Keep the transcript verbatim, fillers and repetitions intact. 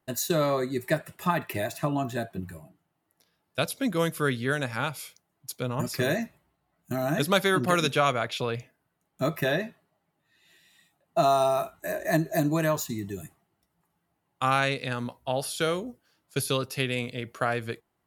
And so you've got the podcast. How long's that been going? That's been going for a year and a half. It's been awesome. Okay. All right. It's my favorite part of the job, actually. Okay. Uh, and, and what else are you doing? I am also facilitating a private